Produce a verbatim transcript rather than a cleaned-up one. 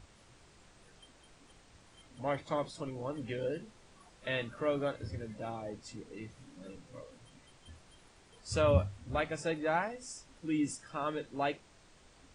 Marsh Thompson twenty-one, good. And Krogan is going to die to a flamethrower. So, like I said, guys, please comment, like,